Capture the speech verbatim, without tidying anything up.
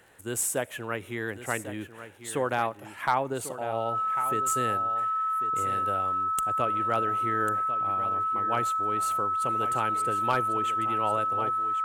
this section right here and this trying to right sort out how this all how fits this in. All fits and um, I thought you'd rather hear uh, my wife's voice for some of the times instead of my voice reading all that the whole